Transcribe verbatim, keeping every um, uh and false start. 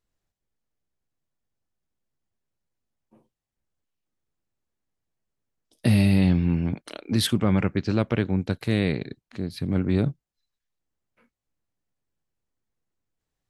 Em, disculpa, ¿me repites la pregunta que, que se me olvidó?